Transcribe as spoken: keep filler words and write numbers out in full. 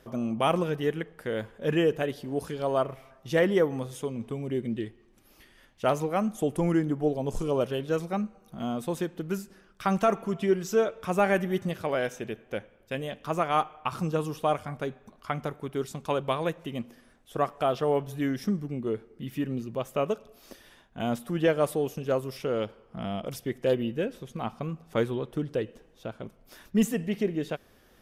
барлығы дерлік ірі тарихи оқиғалар жайлы я болмаса соның төңірегінде жазылған, сол төңірегінде болған оқиғалар жайлы жазылған. Сол себепті біз қаңтар көтерілісі қазақ әдебиетіне қалай әсер етті және қазақ ақын жазушылары қаңтар көтерілісін қалай бағалайды деген сұраққа жауап іздеу үшін бүгінгі эфирімізді бастадық. Студияға сол үшін жазушы Ырысбек Дәбейді, сосын ақын Файзолла Төлтайды шақырдық. Мен сіздерді бекерге шақырдым.